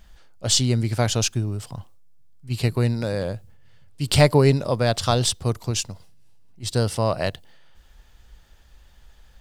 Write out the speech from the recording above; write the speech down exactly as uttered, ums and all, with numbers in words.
og sige, at vi kan faktisk også skyde udefra. Vi kan gå ind, øh, vi kan gå ind og være træls på et kryds nu, i stedet for at